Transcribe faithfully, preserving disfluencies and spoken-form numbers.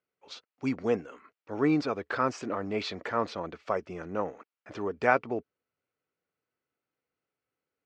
we win them. Marines are the constant our nation counts on to fight the unknown, and through adaptable